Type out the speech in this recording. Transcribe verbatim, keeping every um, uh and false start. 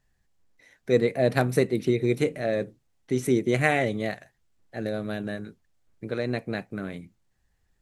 ตื่นอีกเออทำเสร็จอีกทีคือที่เออตีสี่ตีห้าอย่างเงี้ยอะไรประมาณนั้นมันก็เลยหนักๆหน่อย